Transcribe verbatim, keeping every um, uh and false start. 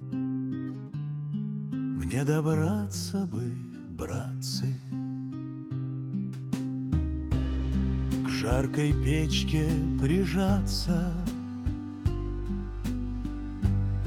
Мне добраться бы, братцы, к жаркой печке прижаться,